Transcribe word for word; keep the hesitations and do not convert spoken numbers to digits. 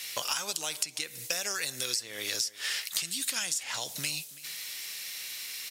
Well, I would like to get better in those areas. Can you guys help me?